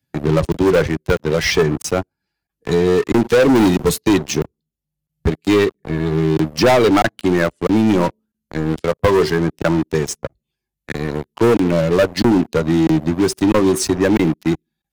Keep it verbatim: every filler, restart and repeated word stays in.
della futura città della scienza eh, in termini di posteggio, perché eh, già le macchine a flaminio eh, fra poco ce le mettiamo in testa. Eh, con l'aggiunta di, di questi nuovi insediamenti